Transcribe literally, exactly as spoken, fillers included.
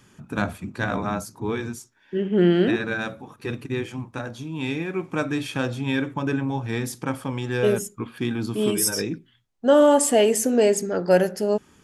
traficar lá as coisas, Uhum. era porque ele queria juntar dinheiro para deixar dinheiro quando ele morresse para a família, Isso. para o filho usufruir, não era Isso. isso? Nossa, é isso mesmo. Agora eu tô.